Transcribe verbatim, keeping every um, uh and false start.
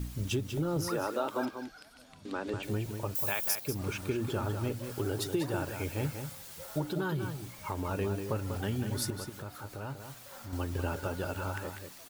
जितना ज्यादा हम मैनेजमेंट और टैक्स के मुश्किल जाल में उलझते जा रहे हैं, उतना ही हमारे ऊपर नई मुसीबत का खतरा मंडराता जा रहा है।